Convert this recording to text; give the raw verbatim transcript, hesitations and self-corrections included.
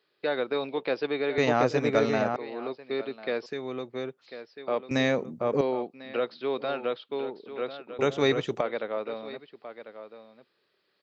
क्या करते हैं, उनको कैसे भी करके यहाँ से निकलना है, तो वो लोग फिर कैसे वो लोग फिर अपने ड्रग्स जो होता है ड्रग्स को ड्रग्स ड्रग्स वहीं पे छुपा के रखा होता है उन्होंने।